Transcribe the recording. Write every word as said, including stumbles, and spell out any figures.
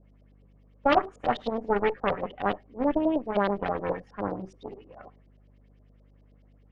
Both sessions were recorded at Rudy Van Gelder's home studio.